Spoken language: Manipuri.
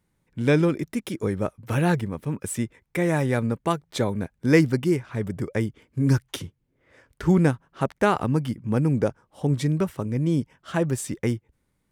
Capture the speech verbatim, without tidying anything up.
ꯂꯂꯣꯟ-ꯏꯇꯤꯛꯀꯤ ꯑꯣꯏꯕ ꯚꯥꯔꯥꯒꯤ ꯃꯐꯝ ꯑꯁꯤ ꯀꯌꯥ ꯌꯥꯝꯅ ꯄꯥꯛ-ꯆꯥꯎꯅ ꯂꯩꯕꯒꯦ ꯍꯥꯏꯕꯗꯨ ꯑꯩ ꯉꯛꯈꯤ꯫ ꯊꯨꯅ ꯍꯞꯇꯥ ꯑꯃꯒꯤ ꯃꯅꯨꯡꯗ ꯍꯣꯡꯖꯤꯟꯕ ꯐꯪꯒꯅꯤ ꯍꯥꯏꯕꯁꯤ ꯑꯩ